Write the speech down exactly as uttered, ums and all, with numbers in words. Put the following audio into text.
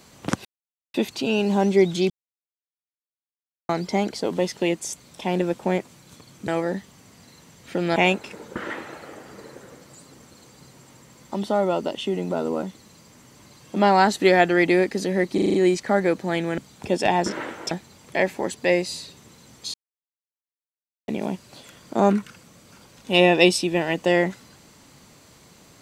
fifteen hundred G P on tank, so basically it's kind of a quint over from the tank. I'm sorry about that shooting, by the way. In my last video I had to redo it because the Hercules cargo plane went, because it has an Air Force base. Anyway, um, yeah, you have A C vent right there.